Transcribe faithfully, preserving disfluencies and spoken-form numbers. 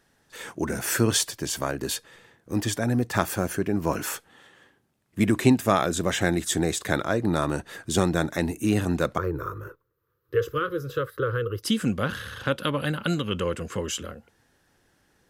oder Fürst des Waldes und ist eine Metapher für den Wolf. Widukind war also wahrscheinlich zunächst kein Eigenname, sondern ein ehrender Beiname. Der Sprachwissenschaftler Heinrich Tiefenbach hat aber eine andere Deutung vorgeschlagen.